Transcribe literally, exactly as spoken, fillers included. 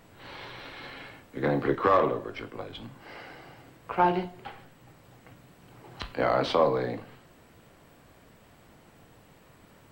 You're getting pretty crowded over at your place, huh? Crowded? Yeah, I saw the